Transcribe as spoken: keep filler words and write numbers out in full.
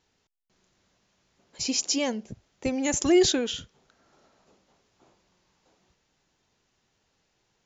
ассистент ты меня слышишь